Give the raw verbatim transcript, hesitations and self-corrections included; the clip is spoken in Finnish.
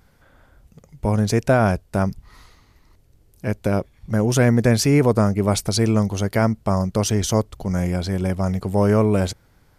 Pohdin sitä, että, että me useimmiten siivotaankin vasta silloin, kun se kämppä on tosi sotkunen ja siellä ei vaan niin kuin voi olla.